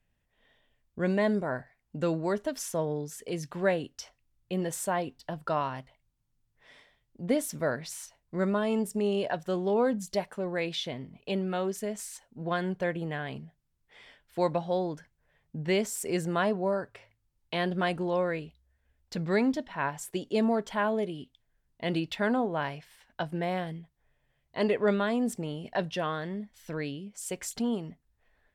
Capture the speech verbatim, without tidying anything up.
Remember, the worth of souls is great in the sight of God. This verse reminds me of the Lord's declaration in Moses one thirty-nine. For behold, this is my work and my glory, to bring to pass the immortality and eternal life of man. And it reminds me of John three sixteen.